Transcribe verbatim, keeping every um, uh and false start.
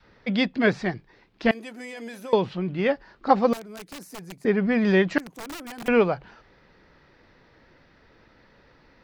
gitmesin, kendi bünyemizde olsun diye kafalarına kestirdikleri birileri çocuklarını evlendiriyorlar.